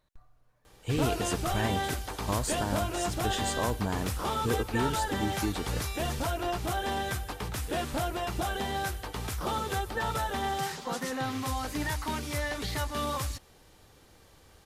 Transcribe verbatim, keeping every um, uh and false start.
He is a cranky, hostile, suspicious old man who appears to be fugitive.